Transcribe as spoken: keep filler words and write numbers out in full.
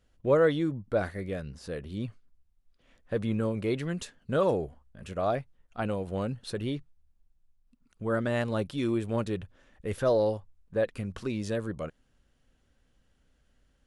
"What are you back again?" said he. "Have you no engagement?" "No," answered I. "I know of one," said he. "Where a man like you is wanted, a fellow that can please everybody."